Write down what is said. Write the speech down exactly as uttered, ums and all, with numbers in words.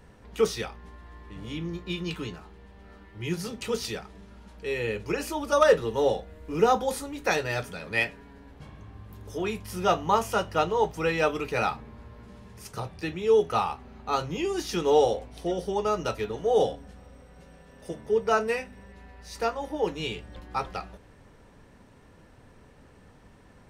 キョシア、言い、言いにくいな。ミュズ・キョシア。えー、ブレス・オブ・ザ・ワイルドの裏ボスみたいなやつだよね。こいつがまさかのプレイヤブルキャラ。使ってみようか。あ、入手の方法なんだけども、ここだね。下の方にあった。